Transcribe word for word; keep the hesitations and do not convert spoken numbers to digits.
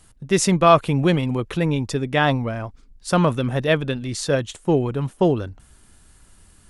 The disembarking women were clinging to the gangrail. Some of them had evidently surged forward and fallen.